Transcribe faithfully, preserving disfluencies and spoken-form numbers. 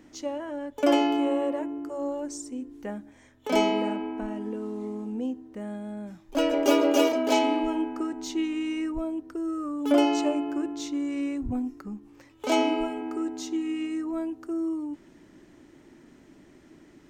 escucha cualquier cosita de la palomita. Chihuancu, chihuancu, machaicu, chihuancu, chihuancu, chihuancu.